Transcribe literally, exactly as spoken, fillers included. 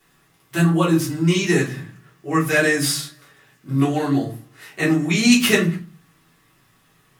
than what is needed or that is normal. And we can